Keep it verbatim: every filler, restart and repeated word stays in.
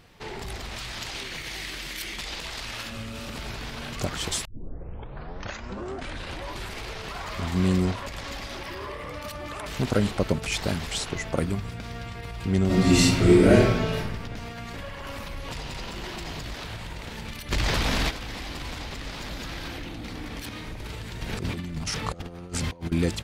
Так, сейчас. В меню. Ну, про них потом почитаем. Сейчас тоже пройдем. Минут десять поиграем. Немножко забавлять.